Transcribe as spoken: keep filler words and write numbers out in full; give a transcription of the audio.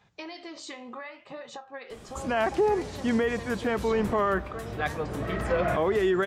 In addition, Grey Coach operated tours. Snacking? You made it to the trampoline park. Snacking on some pizza. Oh yeah, you ready?